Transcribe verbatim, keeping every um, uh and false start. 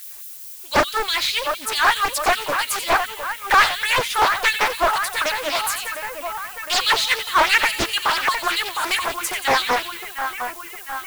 গত মাসে যা রোজগার করেছিলাম তার প্রায় সব টাকা খরচ করে ফেলেছি। এ মাসের ভাড়াটা দিতে পারবো বলে মনে হচ্ছে না।